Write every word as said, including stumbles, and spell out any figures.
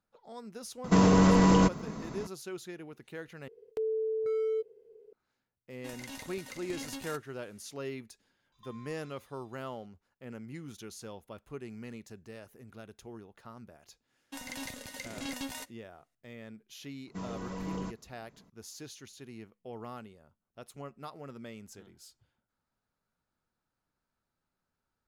On this one, it is associated with the character name. And Queen Clea is this character that enslaved the men of her realm and amused herself by putting many to death in gladiatorial combat. Uh, yeah, and she uh, repeatedly attacked the sister city of Orania. That's one, not one of the main cities.